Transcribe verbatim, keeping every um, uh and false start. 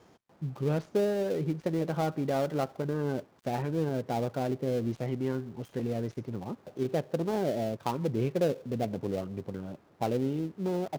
ගෘහස්ත හිංසනයට හා පීඩාවට ලක්වන සෑහෙන තාවකාලික විසහිමියන් ඔස්ට්‍රේලියාවේ සිටිනවා. ඒක ඇත්තටම කාණ්ඩ දෙකකට බෙදන්න පුළුවන් නිපුණ. පළවෙනිම